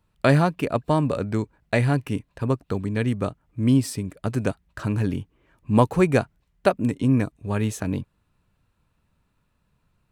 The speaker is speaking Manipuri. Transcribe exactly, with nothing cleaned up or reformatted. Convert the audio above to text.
ꯑꯩꯍꯥꯛꯀꯤ ꯑꯄꯥꯝꯕ ꯑꯗꯨ ꯑꯩꯍꯥꯛꯀꯤ ꯊꯕꯛ ꯇꯧꯃꯤꯟꯅꯔꯤꯕ ꯃꯤꯁꯤꯡ ꯑꯗꯨꯗ ꯈꯪꯍꯜꯂꯤ, ꯃꯈꯣꯏꯒ ꯇꯞꯅ ꯏꯪꯅ ꯋꯥꯔꯤ ꯁꯥꯅꯩ꯫